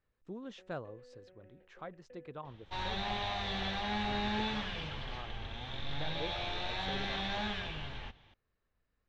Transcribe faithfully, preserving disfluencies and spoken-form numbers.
Foolish fellow, says Wendy, tried to stick it on with her. That opening had sewed it on.